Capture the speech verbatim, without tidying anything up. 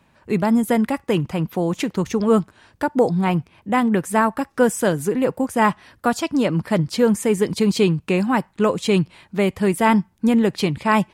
Ủy ban Nhân dân các tỉnh, thành phố trực thuộc Trung ương, các bộ ngành đang được giao các cơ sở dữ liệu quốc gia có trách nhiệm khẩn trương xây dựng chương trình, kế hoạch, lộ trình về thời gian, nhân lực triển khai,